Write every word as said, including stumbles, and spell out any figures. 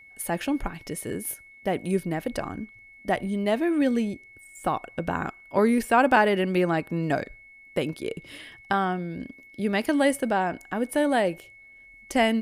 sexual practices that you've never done, that you never really thought about, or you thought about it and be like, no, thank you. Um, you make a list about, I would say like ten